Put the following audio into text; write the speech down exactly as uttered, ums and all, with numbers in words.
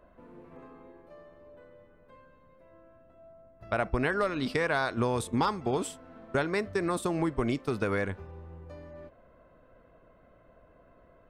Para ponerlo a la ligera, los mambos realmente no son muy bonitos de ver.